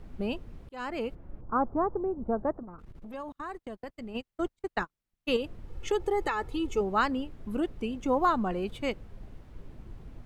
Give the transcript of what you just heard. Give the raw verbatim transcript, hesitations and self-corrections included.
મેં ક્યારેક આધ્યાત્મિક જગતમાં વ્યવહાર જગતને તુચ્છતા કે ક્ષુદ્રતાથી જોવાની વૃત્તિ જોવા મળે છે.